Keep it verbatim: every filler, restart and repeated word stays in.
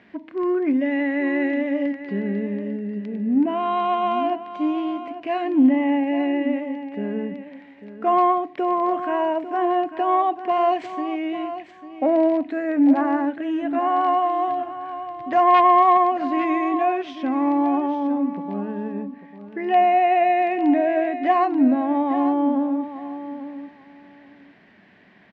Poulette, ma petite canette, quand t'auras vingt ans passés, on te mariera dans une chambre pleine d'amants.